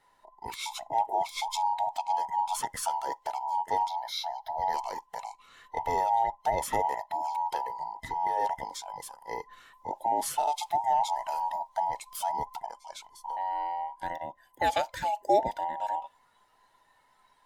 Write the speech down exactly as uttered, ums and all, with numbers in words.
物質、人工質人道的な軍事作戦であったり、民間人の仕事に入ったり、場合によってはさらなる動員みたいなものも考えられるかもしれませんが、この政治と軍事の連動っていうのはちょっと強まってくる気がしますね。なるほど。これじゃあ対抗型になるの